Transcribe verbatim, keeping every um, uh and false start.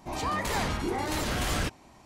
Charger!